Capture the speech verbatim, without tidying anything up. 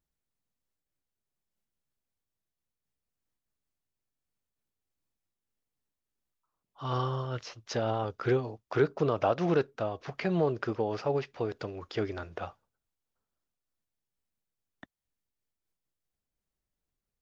아, 진짜, 그래, 그랬구나. 나도 그랬다. 포켓몬 그거 사고 싶어 했던 거 기억이 난다.